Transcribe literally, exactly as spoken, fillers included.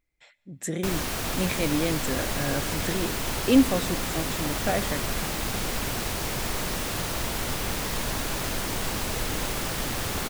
drie ingrediënten, uh, of de drie invalshoeken van gezonde thuiswerk.